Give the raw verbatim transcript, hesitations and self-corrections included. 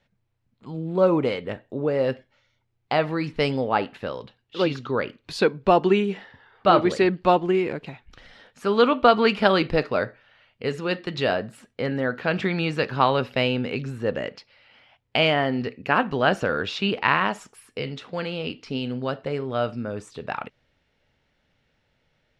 loaded with everything light-filled. She's like, great. So, bubbly? Bubbly. Did we say bubbly? Okay. So, little bubbly Kellie Pickler is with the Judds in their Country Music Hall of Fame exhibit. And God bless her, she asks in twenty eighteen what they love most about it.